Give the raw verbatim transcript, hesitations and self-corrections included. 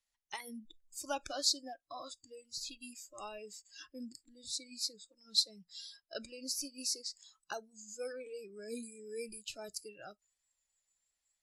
And for that person that asked Bloons T D five, I mean Bloons T D six, what am I saying? Uh, Bloons T D six, I will very, really, really try to get it up.